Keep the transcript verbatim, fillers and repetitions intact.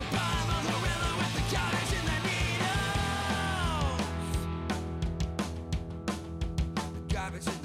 Garbage in